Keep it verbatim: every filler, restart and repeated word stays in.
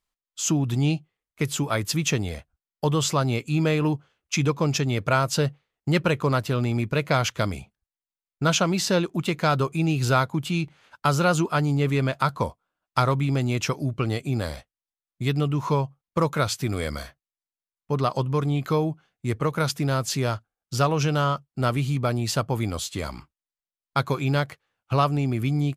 Sú dni, keď sú aj cvičenie, odoslanie e-mailu či dokončenie práce neprekonateľnými prekážkami. Naša myseľ uteká do iných zákutí a zrazu ani nevieme ako a robíme niečo úplne iné. Jednoducho prokrastinujeme. Podľa odborníkov je prokrastinácia založená na vyhýbaní sa povinnostiam. Ako inak, hlavnými vinníkmi